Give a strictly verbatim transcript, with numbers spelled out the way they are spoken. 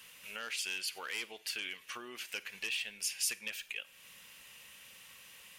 nurses were able to improve the conditions significantly.